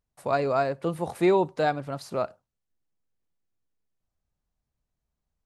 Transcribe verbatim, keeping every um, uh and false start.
ايوه ايوه، بتنفخ فيه وبتعمل في نفس الوقت.